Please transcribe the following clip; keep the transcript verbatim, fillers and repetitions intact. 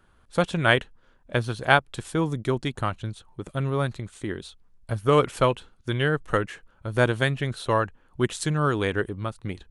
such a night as is apt to fill the guilty conscience with unrelenting fears, as though it felt the near approach of that avenging sword which sooner or later it must meet.